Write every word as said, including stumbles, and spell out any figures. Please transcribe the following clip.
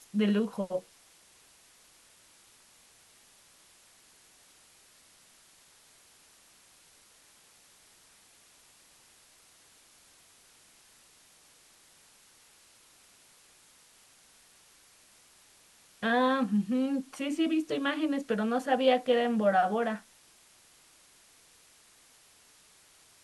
de lujo. Ah, ujú, sí, sí, he visto imágenes, pero no sabía que era en Bora Bora.